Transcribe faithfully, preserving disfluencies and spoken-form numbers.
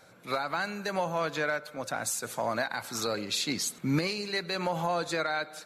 روند مهاجرت متاسفانه افزایشی است. میل به مهاجرت